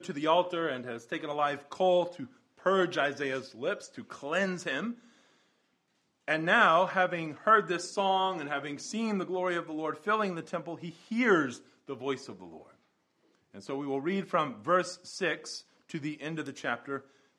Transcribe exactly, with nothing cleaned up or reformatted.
to the altar and has taken a live coal to purge Isaiah's lips, to cleanse him. And now, having heard this song and having seen the glory of the Lord filling the temple, he hears the voice of the Lord. And so we will read from verse six to the end of the chapter.